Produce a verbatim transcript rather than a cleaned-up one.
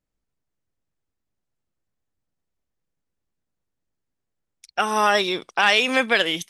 Ay, ahí me perdiste.